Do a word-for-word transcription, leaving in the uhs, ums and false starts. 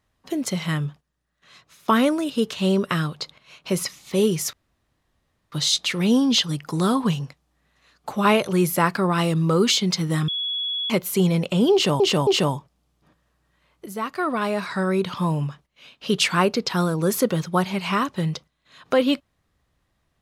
happened to him? Finally, he came out. His face was strangely glowing. Quietly, Zechariah motioned to them he had seen an angel. Zechariah hurried home. He tried to tell Elizabeth what had happened, but he